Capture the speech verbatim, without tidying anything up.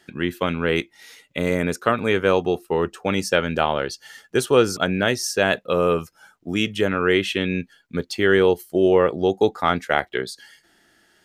refund rate, and is currently available for twenty-seven dollars. This was a nice set of lead generation material for local contractors.